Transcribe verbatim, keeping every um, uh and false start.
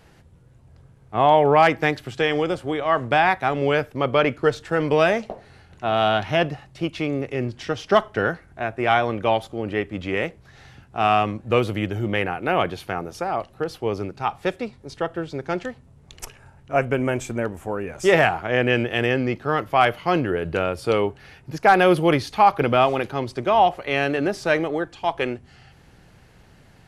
All right, thanks for staying with us. We are back. I'm with my buddy Chris Tremblay, uh, head teaching instructor at the Island Golf School in J P G A. Um, those of you who may not know, I just found this out. Chris was in the top fifty instructors in the country. I've been mentioned there before, yes. Yeah, and in, and in the current five hundred. Uh, so this guy knows what he's talking about when it comes to golf. And in this segment, we're talking